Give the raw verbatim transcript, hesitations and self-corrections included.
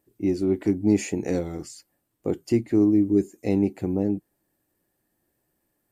is recognition errors, particularly with any command